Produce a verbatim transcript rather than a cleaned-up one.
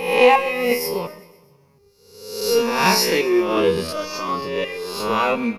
Nothing more to touch on today. Um,